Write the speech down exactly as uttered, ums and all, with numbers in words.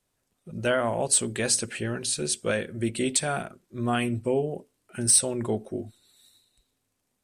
There are also guest appearances by Vegeta, Majin Buu and Son Goku.